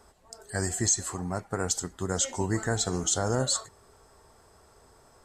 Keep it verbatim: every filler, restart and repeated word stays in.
Edifici format per estructures cúbiques adossades que presenten planta baixa i pis.